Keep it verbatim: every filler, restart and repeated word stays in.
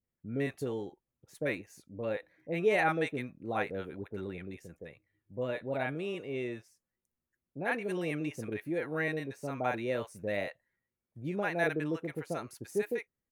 mental space. But and yeah, I'm making light of it with the Liam Neeson thing. But what I mean is, not even Liam Neeson, but if you had ran into somebody else that you might not have been looking for something specific,